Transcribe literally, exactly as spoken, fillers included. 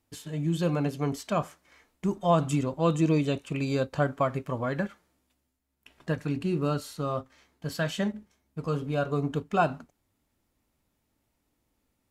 user management stuff to Auth zero. Auth zero is actually a third-party provider that will give us uh, the session, because we are going to plug